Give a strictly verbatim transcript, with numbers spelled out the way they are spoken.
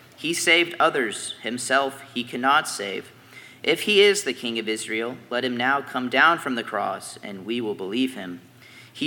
He saved others. Himself he cannot save. If he is the King of Israel, let him now come down from the cross, and we will believe him.